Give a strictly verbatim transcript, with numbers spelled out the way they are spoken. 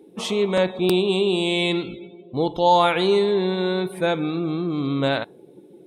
مكين مطاع ثم